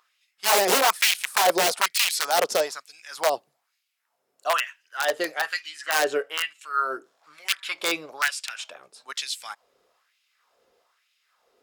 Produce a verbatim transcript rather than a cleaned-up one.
He, he won fifty-five last week too, so that'll tell you something as well. Oh yeah, I think I think these guys are in for more kicking, less touchdowns, which is fine.